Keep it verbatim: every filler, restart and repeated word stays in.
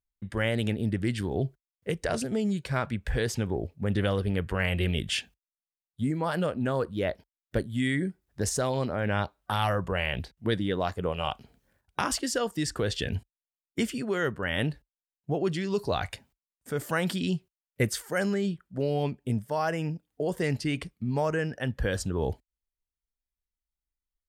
branding an individual, it doesn't mean you can't be personable when developing a brand image. You might not know it yet, but you, the salon owner, are a brand, whether you like it or not. Ask yourself this question. If you were a brand, what would you look like? For Frankie, it's friendly, warm, inviting, authentic, modern, and personable.